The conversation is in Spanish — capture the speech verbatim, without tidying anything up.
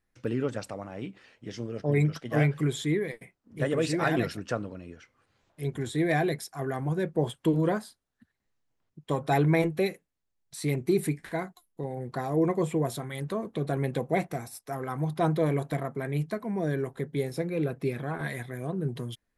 peligros ya estaban ahí y es uno de los peligros que ya, inclusive, ya lleváis inclusive, años Alex, luchando con ellos. Inclusive, Alex, hablamos de posturas totalmente científicas, con cada uno con su basamento totalmente opuestas. Hablamos tanto de los terraplanistas como de los que piensan que la Tierra es redonda. Entonces,